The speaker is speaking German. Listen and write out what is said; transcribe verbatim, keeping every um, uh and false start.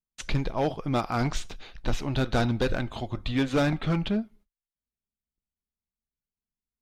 Kind auch immer Angst, dass unter deinem Bett ein Krokodil sein könnte?